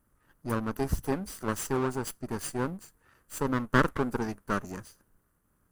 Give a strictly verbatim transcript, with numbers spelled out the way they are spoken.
i al mateix temps les seues aspiracions són en part contradictòries.